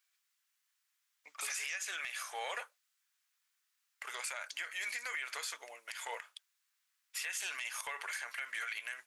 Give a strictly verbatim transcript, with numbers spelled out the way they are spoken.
Entonces, o sea, si es el mejor, porque, o sea, yo, yo entiendo virtuoso como el mejor. Si es el mejor, por ejemplo, en violín, en